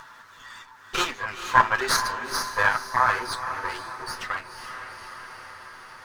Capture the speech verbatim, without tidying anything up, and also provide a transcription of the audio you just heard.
Even from a distance their eyes convey strength.